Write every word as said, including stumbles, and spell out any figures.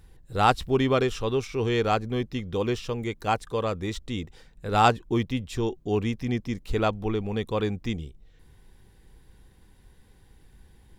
রাজপরিবারের সদস্য হয়ে রাজনৈতিক দলের সঙ্গে কাজ করা দেশটির রাজঐতিহ্য ও রীতিনীতির খেলাপ বলে মনে করেন তিনি